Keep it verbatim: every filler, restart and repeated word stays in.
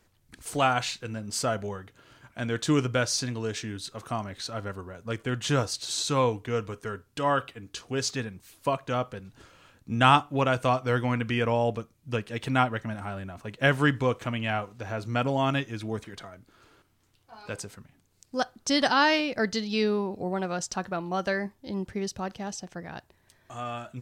Flash and then Cyborg. And they're two of the best single issues of comics I've ever read. Like, they're just so good, but they're dark and twisted and fucked up and not what I thought they were going to be at all. But, like, I cannot recommend it highly enough. Like, every book coming out that has metal on it is worth your time. That's it for me. Did I, or did you, or one of us talk about Mother in previous podcasts? I forgot. Uh,